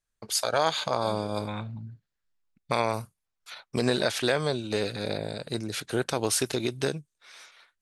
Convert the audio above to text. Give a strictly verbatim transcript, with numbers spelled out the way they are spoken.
بصراحة اه من الافلام اللي اللي فكرتها بسيطة جدا،